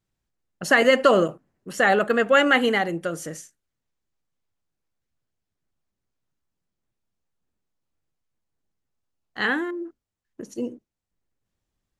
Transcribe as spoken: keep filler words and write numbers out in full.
O sea, hay de todo. O sea, lo que me puedo imaginar entonces. Ah, sí.